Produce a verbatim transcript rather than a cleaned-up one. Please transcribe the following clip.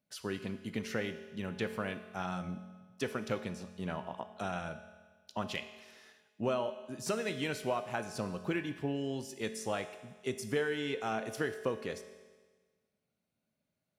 where you can you can trade you know different um, different tokens you know uh, on chain. Well, something like Uniswap has its own liquidity pools. It's like it's very uh, it's very focused.